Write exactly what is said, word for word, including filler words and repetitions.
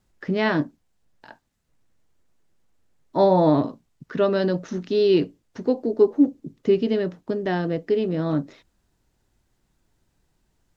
그냥, 어, 그러면은 국이, 북엇국을 콩, 들기름에 볶은 다음에 끓이면